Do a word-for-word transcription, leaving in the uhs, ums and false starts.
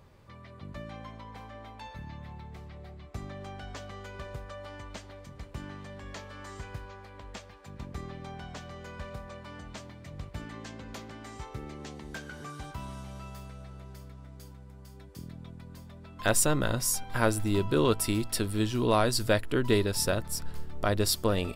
S M S has the ability to visualize vector datasets by displaying